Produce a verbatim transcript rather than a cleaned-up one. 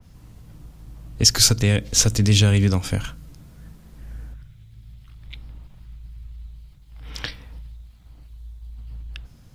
Est-ce que ça t'est, ça t'est déjà arrivé d'en faire ?